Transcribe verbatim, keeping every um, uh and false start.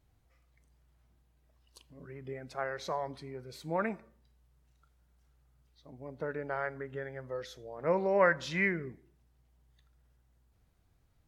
I'll read the entire psalm to you this morning. Psalm one thirty-nine, beginning in verse one. O Lord, you